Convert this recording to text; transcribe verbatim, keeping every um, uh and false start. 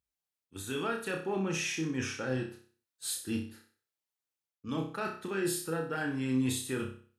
Взывать о помощи мешает стыд. Но как твои страдания нестерпимы